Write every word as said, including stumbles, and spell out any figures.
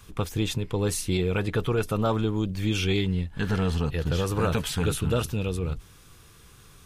по встречной полосе, ради которой останавливают движение. Это разврат. Это разврат, это государственный разврат.